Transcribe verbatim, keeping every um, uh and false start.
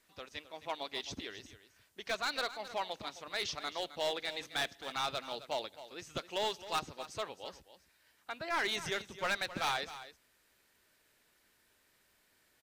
in conformal gauge theories, because under a conformal transformation, a null polygon is mapped to another null polygon. So this is a closed class of observables, and they are easier to parameterize